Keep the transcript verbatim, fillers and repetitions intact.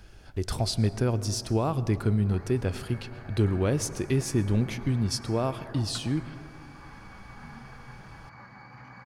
les transmetteurs d'histoire des communautés d'Afrique de l'Ouest, et c'est donc une histoire issue